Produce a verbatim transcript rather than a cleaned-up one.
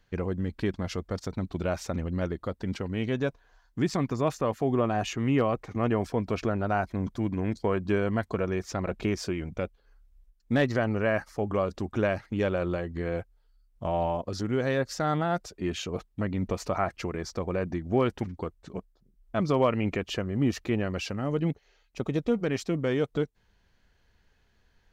hogy még két másodpercet nem tud rászállni, hogy mellé kattintson még egyet. Viszont az asztalfoglalás miatt nagyon fontos lenne látnunk, tudnunk, hogy mekkora létszámra készüljünk. Tehát negyvenre foglaltuk le jelenleg a, az ülőhelyek számát, és ott megint azt a hátsó részt, ahol eddig voltunk, ott, ott nem zavar minket semmi, mi is kényelmesen el vagyunk, csak hogyha többen és többen jöttök,